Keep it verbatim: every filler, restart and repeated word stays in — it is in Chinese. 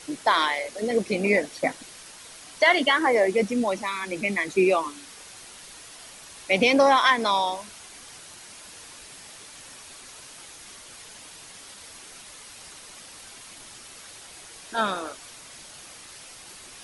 很大哎、欸，那个频率很强。家里刚好有一个筋膜枪啊，你可以拿去用啊，每天都要按哦。嗯。